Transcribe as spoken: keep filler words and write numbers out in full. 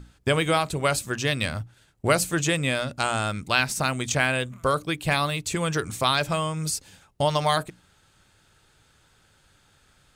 Then we go out to West Virginia. West Virginia, um, last time we chatted, Berkeley County, two hundred five homes on the market.